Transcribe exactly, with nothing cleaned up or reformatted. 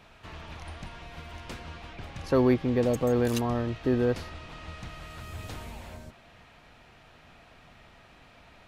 So we can get up early tomorrow and do this.